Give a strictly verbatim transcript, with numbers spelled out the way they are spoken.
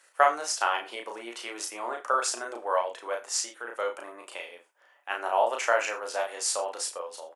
From this time, he believed he was the only person in the world who had the secret of opening the cave, and that all the treasure was at his sole disposal.